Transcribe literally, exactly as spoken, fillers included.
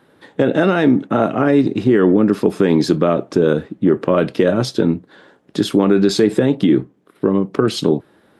And and I'm uh, I hear wonderful things about uh, your podcast, and just wanted to say thank you from a personal